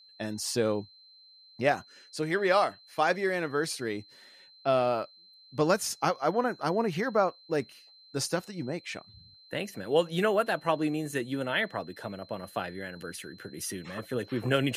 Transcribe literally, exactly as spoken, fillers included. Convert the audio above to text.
And so, yeah, so here we are, five year anniversary. Uh, but let's, I want to, I want to hear about like the stuff that you make, Sean. Thanks, man. Well, you know what? That probably means that you and I are probably coming up on a five year anniversary pretty soon, man. I feel like we've known each